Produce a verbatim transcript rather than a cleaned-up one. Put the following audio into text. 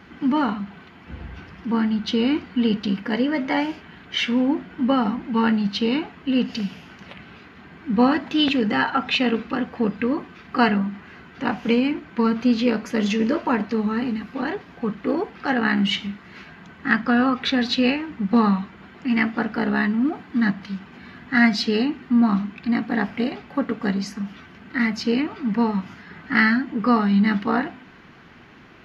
ब ब नीचे લીટી કરી બધાએ શું બ બ નીચે લીટી ब થી જુદા અક્ષર ઉપર ખોટું કરો તો આપણે બ થી જે અક્ષર જુદો પડતો હોય એના પર ખોટું કરવાનું છે આ કયો અક્ષર છે ભ એના પર કરવાનું નથી આ છે મ એના પર આપણે ખોટું કરીશું આ છે ભ આ ગ એના પર